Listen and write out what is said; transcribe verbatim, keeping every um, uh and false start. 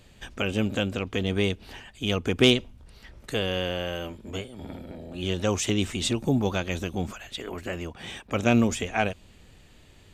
per exemple, entre el P N B i el P P, que bé, deu ser difícil convocar aquesta conferència que vostè diu. Per tant, no ho sé. Ara,